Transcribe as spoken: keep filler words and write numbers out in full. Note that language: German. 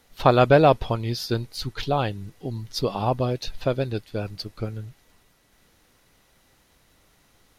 Falabella-Ponys sind zu klein, um zur Arbeit verwendet werden zu können.